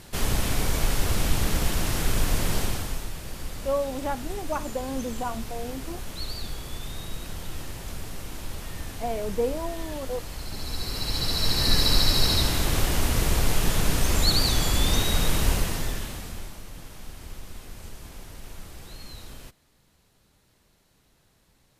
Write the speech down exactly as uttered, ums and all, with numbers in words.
Eu já vinha guardando já um tempo. É, eu dei um... Eu...